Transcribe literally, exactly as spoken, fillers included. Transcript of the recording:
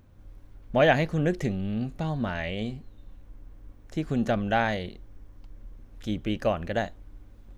หมออยากให้คุณนึกถึงเป้าหมายที่คุณจำได้กี่ปีก่อนก็ได้